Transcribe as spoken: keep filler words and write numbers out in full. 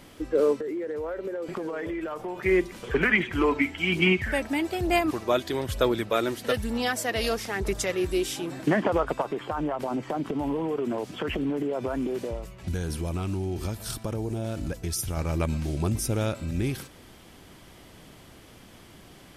ये रिवार्ड मिला उसको कबायली इलाकों के फ्लोरिस्ट लोग कीगी बैडमिंटन दे फुटबॉल टीम مشته والیبال مشته دنیا سره یو شانتي چلی دی شي نن سبا که پاکستان یا افغانستان کې موږ ورونو سوشل میډیا باندې د ځوانانو غږ خبرونه ل اسرار علم مومن سره نیخ